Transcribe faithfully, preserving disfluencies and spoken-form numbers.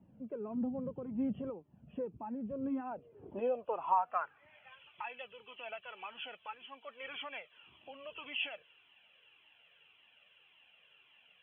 লন্ডভন্ড করে গিয়েছিল, সে পানির জন্যই আজ নিরন্তর হাহাকার। আইলা দুর্গত এলাকার মানুষের পানি সংকট নিরসনে উন্নত বিশ্বের